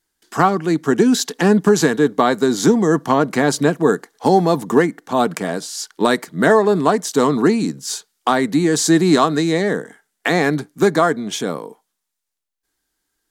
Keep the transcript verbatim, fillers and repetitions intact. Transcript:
Proudly produced and presented by the Zoomer Podcast Network, home of great podcasts like Marilyn Lightstone Reads, Idea City on the Air, and The Garden Show.